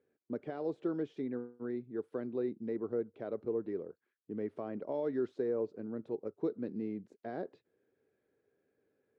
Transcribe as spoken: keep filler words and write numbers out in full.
McAllister Machinery, your friendly neighborhood Caterpillar dealer. You may find all your sales and rental equipment needs at